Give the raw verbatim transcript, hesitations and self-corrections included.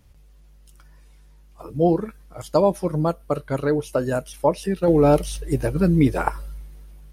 El mur estava format per carreus tallats força irregulars i de gran mida.